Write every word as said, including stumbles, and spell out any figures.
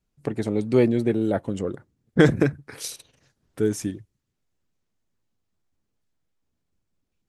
porque son los dueños de la consola. Entonces sí.